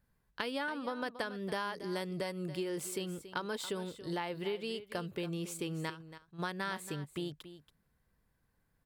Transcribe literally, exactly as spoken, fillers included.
ꯑꯌꯥꯝꯕ ꯃꯇꯝꯗ ꯂꯟꯗꯟ ꯒꯤꯜꯁꯤꯡ ꯑꯃꯁꯨꯡ ꯂꯥꯏꯕ꯭ꯔꯦꯔꯤ ꯀꯝꯄꯦꯅꯤꯁꯤꯡꯅ ꯃꯅꯥꯁꯤꯡ ꯄꯤ꯫